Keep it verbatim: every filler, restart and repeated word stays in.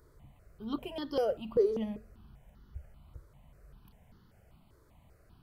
looking at the equation,